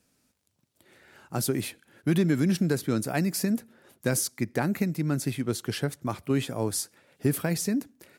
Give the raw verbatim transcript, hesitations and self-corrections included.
Also ich würde mir wünschen, dass wir uns einig sind, dass Gedanken, die man sich über das Geschäft macht, durchaus hilfreich sind,